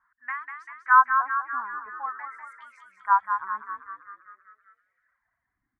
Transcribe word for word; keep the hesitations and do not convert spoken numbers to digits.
Matters had gone thus far before Missus Easton got her eyes on her.